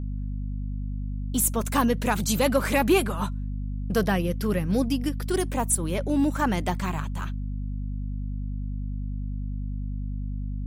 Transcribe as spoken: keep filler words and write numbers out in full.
I spotkamy prawdziwego hrabiego, dodaje Ture Mudig, który pracuje u Muhameda Karata.